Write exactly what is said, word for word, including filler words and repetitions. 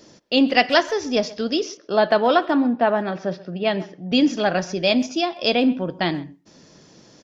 Entre classes i estudis, la tabola que muntaven els estudiants dins la residència era important.